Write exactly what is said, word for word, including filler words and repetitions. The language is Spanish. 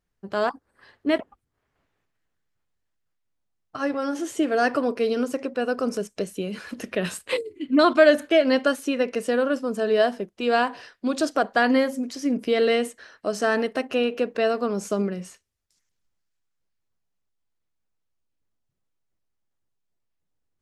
Sentada. Net- Ay, bueno, eso sí, ¿verdad? Como que yo no sé qué pedo con su especie, ¿te creas? No, pero es que neta sí, de que cero responsabilidad afectiva, muchos patanes, muchos infieles, o sea, neta, ¿qué, qué pedo con los hombres?